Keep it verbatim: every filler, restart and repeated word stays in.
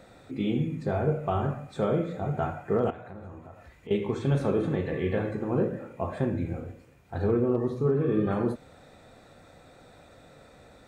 তিন চার পাঁচ ছয় সাত আট টোটাল আটখানা সংখ্যা। এই কোশ্চেনের সলিউশন এটা এটা হচ্ছে তোমাদের অপশান ডি হবে। আশা করি তোমরা বুঝতে পেরেছো। যদি না বুঝতে